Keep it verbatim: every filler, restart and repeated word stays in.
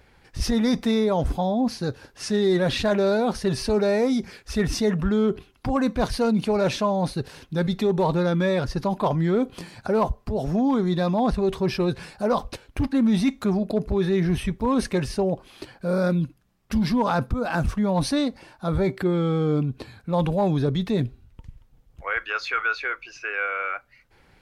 C'est l'été en France, c'est la chaleur, c'est le soleil, c'est le ciel bleu. Pour les personnes qui ont la chance d'habiter au bord de la mer, c'est encore mieux. Alors pour vous, évidemment, c'est autre chose. Alors, toutes les musiques que vous composez, je suppose qu'elles sont euh, toujours un peu influencées avec euh, l'endroit où vous habitez. Oui, bien sûr, bien sûr. Et puis c'est... Euh...